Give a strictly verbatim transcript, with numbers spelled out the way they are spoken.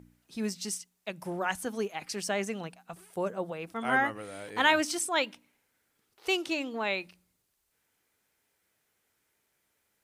he was just aggressively exercising like a foot away from her. I remember that. Yeah. And I was just like thinking like,